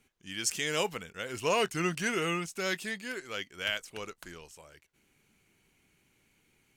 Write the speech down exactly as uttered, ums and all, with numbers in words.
You just can't open it, right? It's locked. I don't get it. I don't understand. I can't get it. Like, that's what it feels like.